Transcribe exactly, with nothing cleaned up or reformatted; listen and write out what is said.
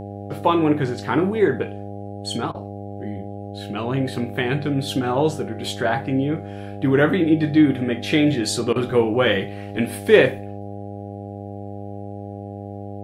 A fun one because it's kind of weird, but smell. Are you smelling some phantom smells that are distracting you? Do whatever you need to do to make changes so those go away. And fifth,